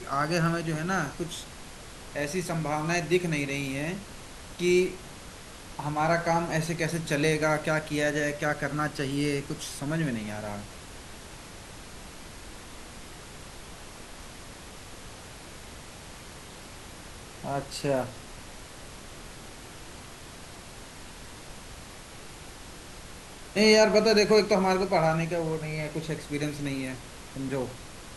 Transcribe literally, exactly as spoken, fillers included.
आगे हमें जो है ना कुछ ऐसी संभावनाएं दिख नहीं रही हैं कि हमारा काम ऐसे कैसे चलेगा, क्या किया जाए, क्या करना चाहिए, कुछ समझ में नहीं आ रहा। अच्छा नहीं यार, बता देखो, एक तो हमारे को पढ़ाने का वो नहीं है, कुछ एक्सपीरियंस नहीं है, समझो।